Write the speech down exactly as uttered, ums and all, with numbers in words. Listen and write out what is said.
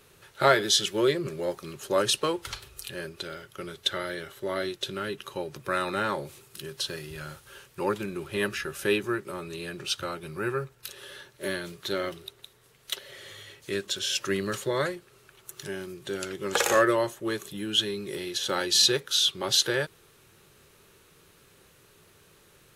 Hi, this is William and welcome to Fly Spoke, and uh, going to tie a fly tonight called the brown owl. It's a uh, northern New Hampshire favorite on the Androscoggin River, and um, it's a streamer fly. And uh, I'm going to start off with using a size six mustad.